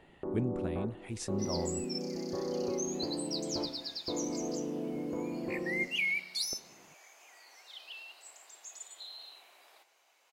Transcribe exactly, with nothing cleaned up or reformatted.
Gwynplaine hastened on.